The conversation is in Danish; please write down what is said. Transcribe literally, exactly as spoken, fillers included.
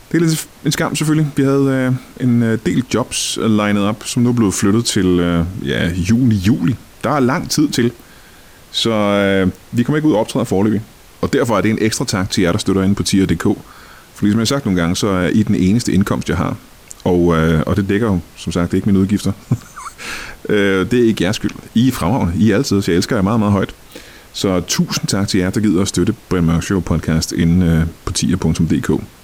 Det er lidt en skam selvfølgelig. Vi havde øh, en del jobs lined up, som nu blev flyttet til øh, ja, juni-juli. Der er lang tid til, så øh, vi kommer ikke ud og optræde foreløbig. Og derfor er det en ekstra tak til jer, der støtter inde på tier punktum d k. For ligesom jeg har sagt nogle gange, så er I den eneste indkomst, jeg har. Og, øh, og det dækker jo, som sagt, det er ikke mine udgifter. øh, det er ikke jeres skyld. I er fremragende. I er altid, så jeg elsker jer meget, meget højt. Så tusind tak til jer, der gider at støtte Brian Mørk Show podcast inde øh, på tier punktum d k.